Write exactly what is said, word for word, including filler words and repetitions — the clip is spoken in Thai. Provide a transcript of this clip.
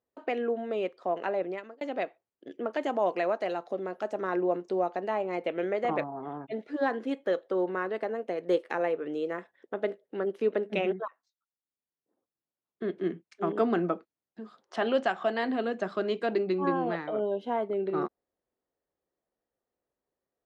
เป็นรูมเมตของ อะไรแบบเนี้ย มันก็จะแบบ อ มันก็จะบอกแหละว่า แต่ละคนมันก็จะมารวมตัวกันได้ไง แต่มันไม่ไดอ๋้แบบเอ ป็นเพื่อนที่เติบโตมาด้วยกันตั้งแต่เด็ก อะไรแบบนี้นะ มันเป็น มันฟีลเป็นอแือฮก๊งึ อะ อืม ๆ ออ๋อ ก็ืม เหมือนแบบ อ ฉันรู้จักคนนั้น เธอรู้จักคนนี้ ก็ดใช่ ึง ๆ ๆ มาเออ แบบ ใช่ ดึง อ๋อ ๆ